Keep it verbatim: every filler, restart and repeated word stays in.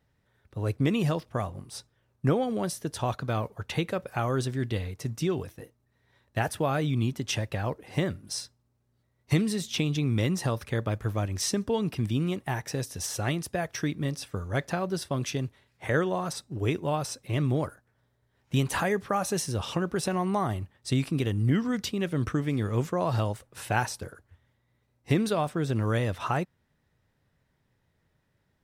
But like many health problems, no one wants to talk about or take up hours of your day to deal with it. That's why you need to check out Hims. Hims is changing men's healthcare by providing simple and convenient access to science-backed treatments for erectile dysfunction, hair loss, weight loss, and more. The entire process is one hundred percent online, so you can get a new routine of improving your overall health faster. Hims offers an array of high